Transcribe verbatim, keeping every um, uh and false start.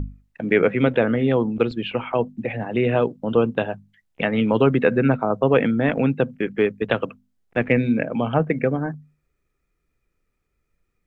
كان بيبقى في مادة علمية والمدرس بيشرحها وبتمتحن عليها والموضوع انتهى. يعني الموضوع بيتقدم لك على طبق ما وانت ب- ب- بتاخده. لكن مرحلة الجامعة